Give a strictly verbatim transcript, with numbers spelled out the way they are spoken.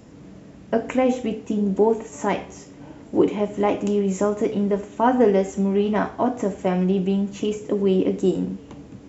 A clash between both sides would have likely resulted in the fatherless Morena otter family being chased away again